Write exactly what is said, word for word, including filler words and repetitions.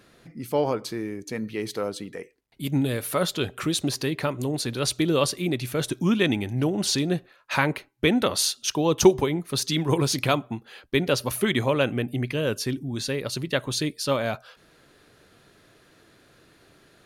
i forhold til, til N B A-størrelse i dag. I den øh, første Christmas Day-kamp nogensinde, der spillede også en af de første udlændinge nogensinde. Hank Benders scorede to point for Steamrollers i kampen. Benders var født i Holland, men immigrerede til U S A, og så vidt jeg kunne se, så er